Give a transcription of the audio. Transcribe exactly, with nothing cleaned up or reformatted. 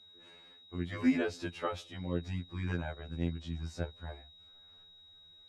Would you lead us to trust you more deeply than ever? In the name of Jesus I pray.